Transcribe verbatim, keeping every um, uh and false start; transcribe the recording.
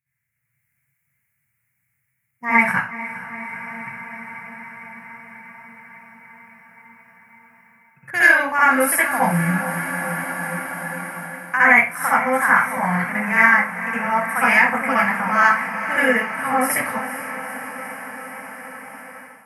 ใช่ค่ะคือความรู้สึกของอะไรขอโทษค่ะขออนุญาตอีกรอบขออนุญาตทบทวนนะคะว่าคือความรู้สึกของ